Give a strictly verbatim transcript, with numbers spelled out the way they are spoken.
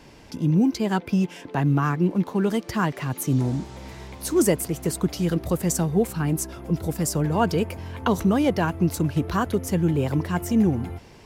die Immuntherapie beim Magen- und Kolorektalkarzinom. Zusätzlich diskutieren Professor Hofheinz und Professor Lordig auch neue Daten zum hepatozellulären Karzinom.